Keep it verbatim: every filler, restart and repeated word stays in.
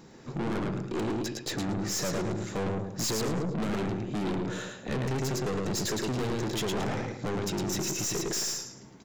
one eight two seven four zero nine U, and date of birth is twenty-ninth of July nineteen sixty-six.